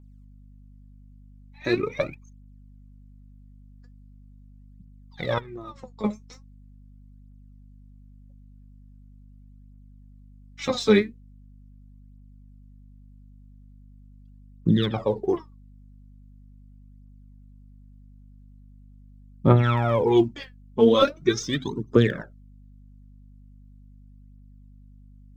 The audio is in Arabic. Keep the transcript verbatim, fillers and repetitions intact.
حلو حلو. يا عم فكرت. شخصية ليها علاقة بالكورة. آه أوروبي. هو جنسيته أوروبية يعني.